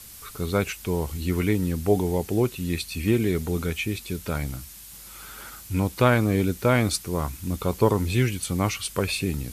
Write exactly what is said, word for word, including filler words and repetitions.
сказать, что явление Бога во плоти есть велие, благочестие, тайна. Но тайна или таинство, на котором зиждется наше спасение,